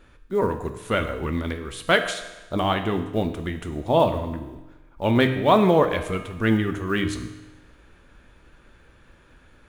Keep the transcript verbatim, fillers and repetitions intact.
You're a good fellow in many respects, and I don't want to be too hard on you. I'll make one more effort to bring you to reason.